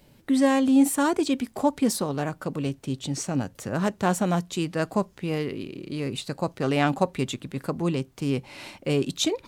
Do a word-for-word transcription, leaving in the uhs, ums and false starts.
Güzelliğin sadece bir kopyası olarak kabul ettiği için sanatı, hatta sanatçıyı da kopyayı işte kopyalayan kopyacı gibi kabul ettiği e, için